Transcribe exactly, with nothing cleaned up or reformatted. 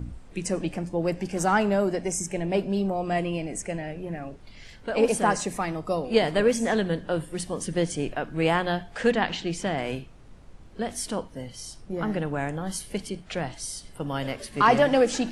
be totally comfortable with, because I know that this is going to make me more money and it's going to, you know, but also, if that's your final goal. Yeah, there is an element of responsibility. Uh, Rihanna could actually say, let's stop this. Yeah. I'm going to wear a nice fitted dress for my next video. I don't know if she